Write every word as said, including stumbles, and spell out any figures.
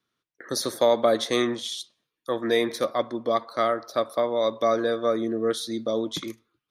This was followed by a change of name to Abubakar Tafawa Balewa University, Bauchi.